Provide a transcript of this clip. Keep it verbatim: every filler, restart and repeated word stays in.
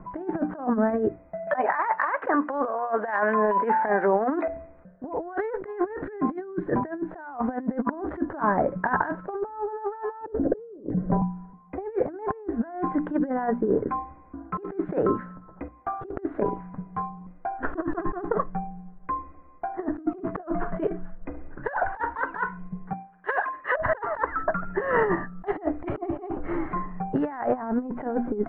These are Tom, right? Like, I, I can put all of them in a different room. What, what if they reproduce themselves and they multiply? I, I somehow gonna run out of space. Maybe, maybe it's better to keep it as is. Keep it safe. Keep it safe. Yeah, yeah, mitosis.